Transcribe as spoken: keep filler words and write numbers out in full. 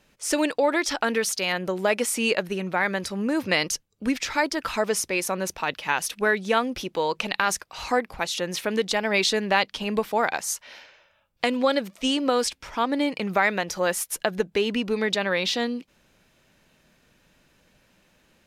So in order to understand the legacy of the environmental movement, we've tried to carve a space on this podcast where young people can ask hard questions from the generation that came before us. And one of the most prominent environmentalists of the baby boomer generation